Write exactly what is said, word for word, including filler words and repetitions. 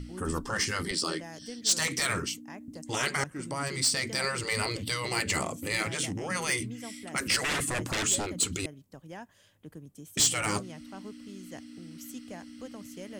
Because repression of he's like, steak dinners. Linebackers buying me steak dinners. I mean, I'm doing my job. You know, just really a joyful person to be. Le comité stood out. À trois reprises où six cas potentiels